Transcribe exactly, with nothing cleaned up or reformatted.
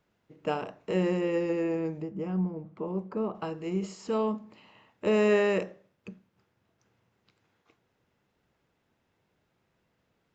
Aspetta, eh, vediamo un poco adesso. Eh,